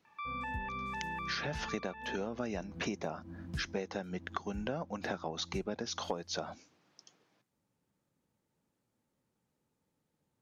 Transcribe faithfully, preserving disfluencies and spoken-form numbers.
Chefredakteur war Jan Peter, später Mitgründer und Herausgeber des Kreuzer.